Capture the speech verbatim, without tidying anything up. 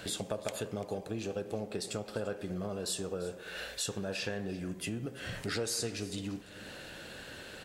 Ils ne sont pas parfaitement compris. Je réponds aux questions très rapidement là, sur, euh, sur ma chaîne YouTube. Je sais que je dis YouTube.